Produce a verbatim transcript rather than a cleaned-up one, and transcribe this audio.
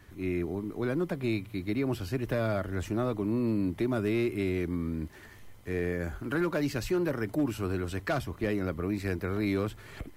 Eh, o, o la nota que, que queríamos hacer está relacionada con un tema de eh, eh, relocalización de recursos, de los escasos que hay en la provincia de Entre Ríos,